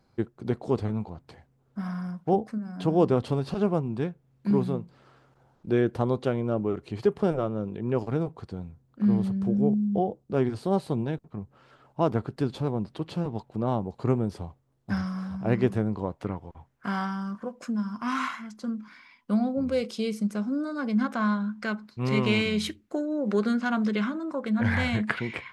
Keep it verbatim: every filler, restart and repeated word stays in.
이게 내 거가 되는 것 같아. 아, 어? 저거 그렇구나. 내가 전에 찾아봤는데? 그러고선 음, 내 단어장이나 뭐 이렇게 휴대폰에 나는 입력을 해놓거든. 그러면서 보고, 음, 어? 나 이거 써놨었네? 그럼, 아, 내가 그때도 찾아봤는데 또 찾아봤구나. 뭐 그러면서, 어, 알게 아, 되는 것 같더라고. 아, 그렇구나. 아, 좀 영어 음, 공부의 기회 진짜 험난하긴 하다. 그러니까 되게 음. 쉽고 모든 사람들이 하는 거긴 한데, 그러니까.